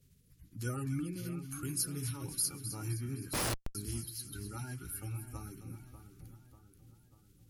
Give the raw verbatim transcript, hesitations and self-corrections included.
There are many princely houses of Bahivis believed to derive from Vagon.